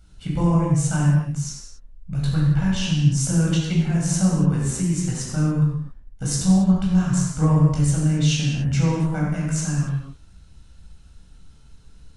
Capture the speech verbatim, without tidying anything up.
He bore in silence, but when passion surged in her soul with ceaseless flow, the storm at last brought desolation and drove her exile.